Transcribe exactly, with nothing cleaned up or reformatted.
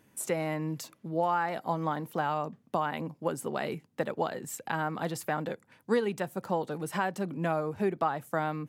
understand why online flower buying was the way that it was. Um, I just found it really difficult. It was hard to know who to buy from,